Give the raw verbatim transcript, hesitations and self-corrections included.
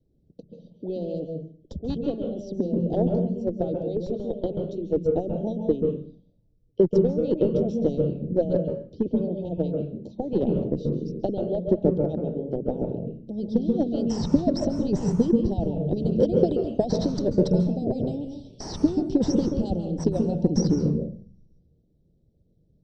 with tweaking us with all kinds of vibrational energy that's unhealthy, it's very interesting that people are having cardiac issues, an electrical problem in their body. Well, yeah, I mean, screw up somebody's sleep pattern. I mean, if anybody questions what we're talking about right now, screw up your sleep pattern and see what happens to you.